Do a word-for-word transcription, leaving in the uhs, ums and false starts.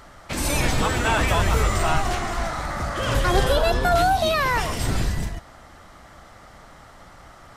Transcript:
ทับหน้าจอมอัศจรรย์アルティメットウォーリアー